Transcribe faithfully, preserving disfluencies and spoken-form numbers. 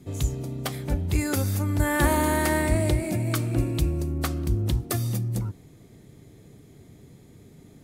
A beautiful night.